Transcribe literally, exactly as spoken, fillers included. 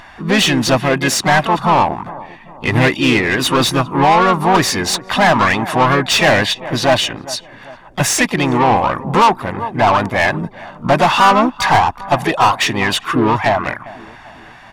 visions of her dismantled home. In her ears was the roar of voices clamoring for her cherished possessions, a sickening roar broken now and then by the hollow tap of the auctioneer's cruel hammer.